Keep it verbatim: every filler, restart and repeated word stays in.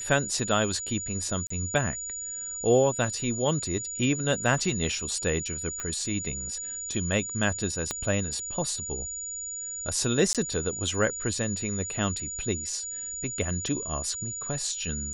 fancied I was keeping something back, or that he wanted, even at that initial stage of the proceedings, to make matters as plain as possible, a solicitor that was representing the county police began to ask me questions.